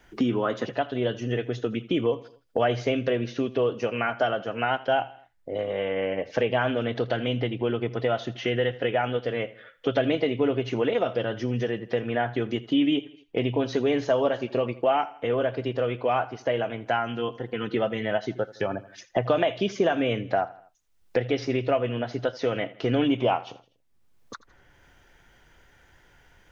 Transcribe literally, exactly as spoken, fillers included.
Hai cercato di raggiungere questo obiettivo o hai sempre vissuto giornata alla giornata, eh, fregandone totalmente di quello che poteva succedere, fregandotene totalmente di quello che ci voleva per raggiungere determinati obiettivi e di conseguenza ora ti trovi qua e ora che ti trovi qua ti stai lamentando perché non ti va bene la situazione? Ecco, a me chi si lamenta perché si ritrova in una situazione che non gli piace,